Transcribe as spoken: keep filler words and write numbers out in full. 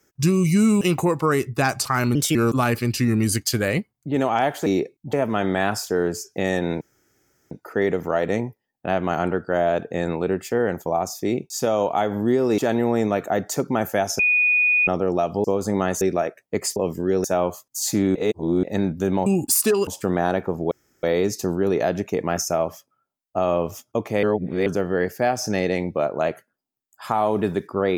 Do you incorporate that time into your life, into your music today? You know, I actually have my master's in creative writing, and I have my undergrad in literature and philosophy. So I really genuinely, like, I took my fascination another level, exposing myself, like, explore real self to a, in the most still dramatic of ways to really educate myself of, okay, words are very fascinating, but like, how did the great